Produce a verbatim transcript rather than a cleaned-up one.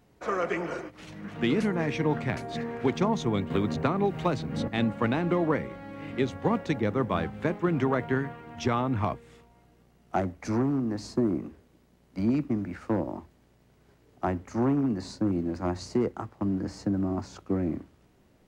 Of England. The international cast, which also includes Donald Pleasence and Fernando Rey, is brought together by veteran director John Huff. I dreamed the scene the evening before. I dreamed the scene as I see it up on the cinema screen.